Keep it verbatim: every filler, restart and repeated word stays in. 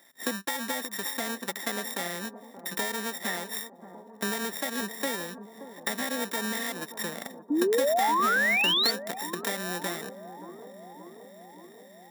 He begged us to send for the commissary to go to his house, and when we set him free, I thought he would go mad with fear. He pushed our hands and thanked us for getting revenge.